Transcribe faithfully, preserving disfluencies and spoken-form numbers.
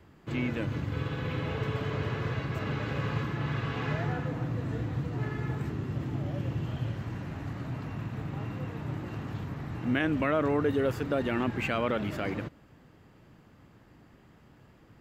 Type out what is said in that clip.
चीज़ है। मैन बड़ा रोड है जो सीधा जाना पेशावर वाली साइड।